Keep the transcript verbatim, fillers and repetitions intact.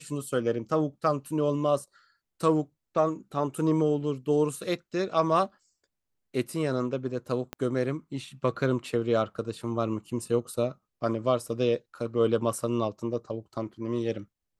şunu söylerim. Tavuk tantuni olmaz. Tavuktan tantuni mi olur? Doğrusu ettir ama etin yanında bir de tavuk gömerim. İş bakarım çevreye, arkadaşım var mı? Kimse yoksa, hani varsa da ye- böyle masanın altında tavuk tantunimi yerim.